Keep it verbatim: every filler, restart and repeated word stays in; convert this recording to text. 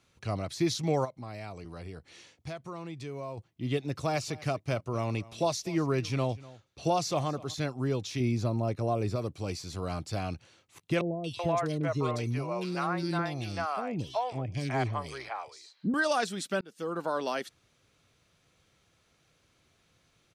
coming up. See, this is more up my alley right here. Pepperoni Duo. You're getting the classic cup pepperoni plus the original plus one hundred percent real cheese, unlike a lot of these other places around town. Get a large pepperoni Duo, nine ninety-nine only at Hungry Howie's. You realize we spend a third of our life